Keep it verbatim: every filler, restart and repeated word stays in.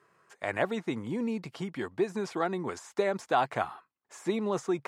and everything you need to keep your business running with Stamps dot com. Seamlessly